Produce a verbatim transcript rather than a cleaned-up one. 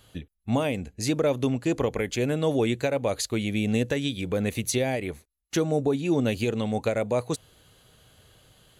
Майнд зібрав думки про причини нової Карабахської війни та її бенефіціарів. Чому бої у нагірному Карабаху